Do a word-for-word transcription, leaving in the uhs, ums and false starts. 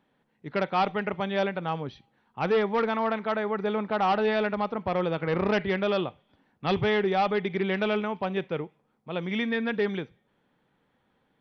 ఇక్కడ కార్పెంటర్ పని చేయాలంటే నామోషి, అదే ఎవడు కనవడానికి కాడ ఎవడు తెలియని కాడ ఆడ చేయాలంటే మాత్రం పర్వాలేదు. అక్కడ ఎర్రటి ఎండలల్లో నలభై ఏడు యాభై డిగ్రీల ఎండలలోనేమో పనిచేస్తారు, మళ్ళీ మిగిలింది ఏంటంటే ఏం లేదు.